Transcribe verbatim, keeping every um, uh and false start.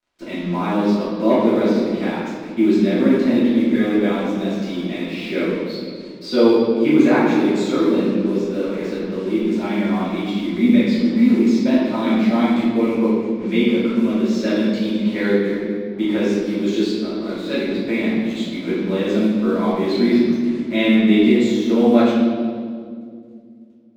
and miles above the rest of the cast. He was never intended to be fairly balanced in S T, and it shows. So he was actually, Serlin, who was the, like I said, the lead designer on H D Remix, really spent time trying to quote-unquote make Akuma the seventeenth character, because he was just, uh, like I said, he was banned. Just, you couldn't play as him for obvious reasons. And they did so much